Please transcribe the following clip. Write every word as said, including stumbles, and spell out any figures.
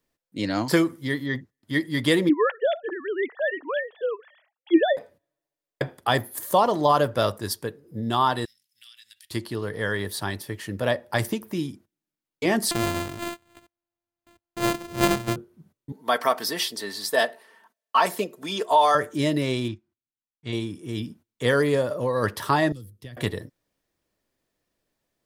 You know? So you're you're you're you're getting me worked up in a really exciting way. So you know, I, I've thought a lot about this, but not in not in the particular area of science fiction. But I, I think the answer my propositions is is that I think we are in a a a area or a time of decadence